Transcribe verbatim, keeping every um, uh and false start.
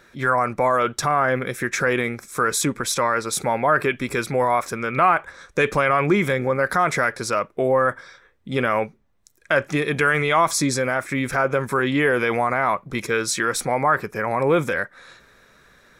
you're on borrowed time if you're trading for a superstar as a small market, because more often than not, they plan on leaving when their contract is up, or, you know, at the during the off season after you've had them for a year, they want out because you're a small market. They don't want to live there.